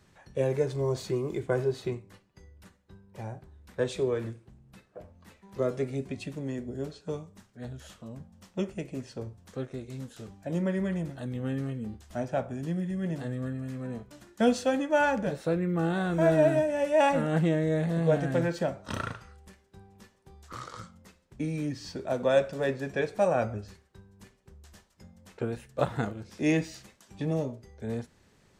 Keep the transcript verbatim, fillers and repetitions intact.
Ergue as mãos assim e faz assim, tá? Fecha o olho. Agora tem que repetir comigo. Eu sou. Eu sou. Por que quem sou? Por que quem sou? Anima, anima, anima. Anima, anima, anima. Mais rápido. Anima, anima, anima. Anima, anima, anima, anima. Eu sou animada. Eu sou animada. Ai, ai, ai, ai. Ai, ai, ai. Agora tem que fazer assim, ó. Isso. Agora tu vai dizer três palavras. Três palavras. Isso. De novo. Três.